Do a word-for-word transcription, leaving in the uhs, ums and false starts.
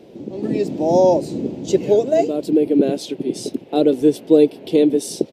Hungry as balls. Chipotle? I'm about to make a masterpiece out of this blank canvas.